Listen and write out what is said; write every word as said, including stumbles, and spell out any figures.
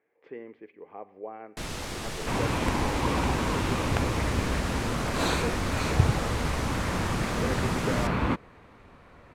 teams, if you have one.